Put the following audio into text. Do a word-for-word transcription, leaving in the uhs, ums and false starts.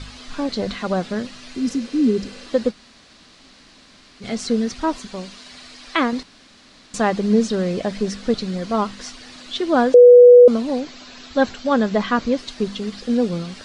Parted, however, it was agreed that the as soon as possible, and, beside the misery of his quitting their box, she was, on the whole, left one of the happiest creatures in the world.